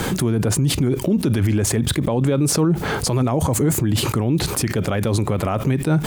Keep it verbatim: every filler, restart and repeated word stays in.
wurde, dass nicht nur unter der Villa selbst gebaut werden soll, sondern auch auf öffentlichem Grund, ca. dreitausend Quadratmeter,